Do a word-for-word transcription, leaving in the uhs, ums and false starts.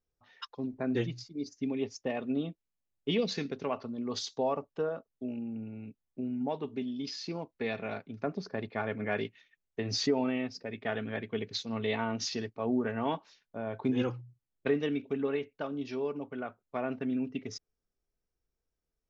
con Sì, tantissimi stimoli esterni e io ho sempre trovato nello sport un, un modo bellissimo per eh, intanto scaricare magari tensione, scaricare magari quelle che sono le ansie, le paure, no? Eh, quindi vero? prendermi quell'oretta ogni giorno, quella quaranta minuti che